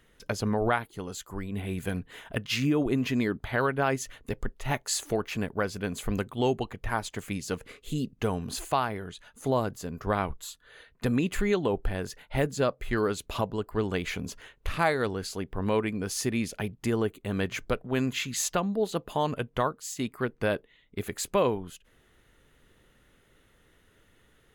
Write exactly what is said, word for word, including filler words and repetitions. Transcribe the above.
as a miraculous green haven, a geo-engineered paradise that protects fortunate residents from the global catastrophes of heat domes, fires, floods, and droughts. Demetria Lopez heads up Pura's public relations, tirelessly promoting the city's idyllic image, but when she stumbles upon a dark secret that, if exposed,